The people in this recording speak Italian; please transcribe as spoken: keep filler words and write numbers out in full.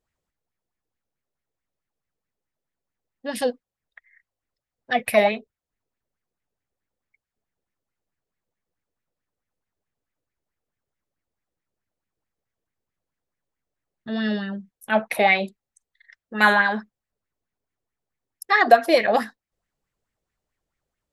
Ok. Mm, ok. Ma, ma- Ah, davvero?